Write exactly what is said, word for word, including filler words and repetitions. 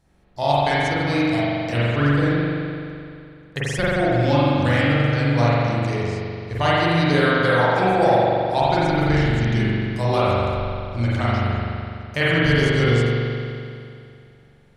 offensively at everything, except for one random thing like U K's. If I give you their, their overall offensive efficiency, dude, eleventh in the country. Every bit as good as